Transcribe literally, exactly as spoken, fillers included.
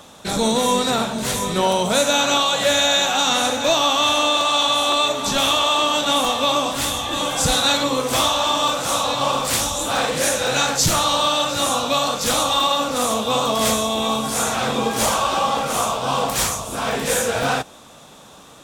خونم نوه برای ارباب جان آقا سنگور بار آقا سید رچان آقا جان آقا سنگور بار آقا سید رچان